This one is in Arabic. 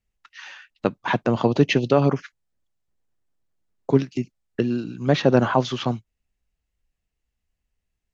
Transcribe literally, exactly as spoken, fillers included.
طب حتى ما خبطتش في ظهره في كل المشهد، انا حافظه صم.